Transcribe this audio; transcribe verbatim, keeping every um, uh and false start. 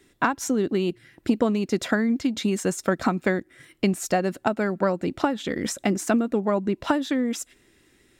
Absolutely, people need to turn to Jesus for comfort instead of other worldly pleasures. And some of the worldly pleasures